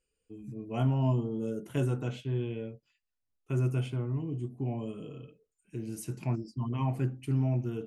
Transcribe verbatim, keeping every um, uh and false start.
vraiment euh, très attaché, très attaché à l'eau. Du coup, euh, et cette transition-là, en fait, tout le monde,